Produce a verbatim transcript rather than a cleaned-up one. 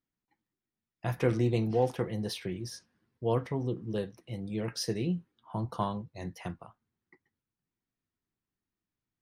After leaving Walter Industries, Walter lived in New York City, Hong Kong, and Tampa.